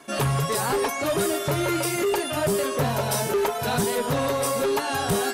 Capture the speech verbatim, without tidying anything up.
प्यार कौन चीज बट प्यार काहे भोगला